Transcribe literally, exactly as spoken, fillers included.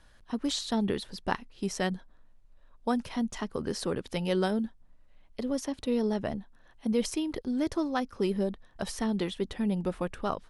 "I wish Saunders was back," he said. "One can't tackle this sort of thing alone." It was after eleven, and there seemed little likelihood of Saunders returning before twelve.